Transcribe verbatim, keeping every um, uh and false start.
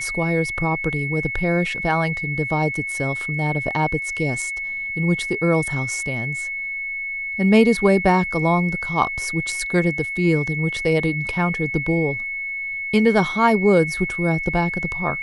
Squire's property where the parish of Allington divides itself from that of Abbot's Guest, in which the Earl's house stands, and made his way back along the copse which skirted the field in which they had encountered the bull, into the high woods which were at the back of the park.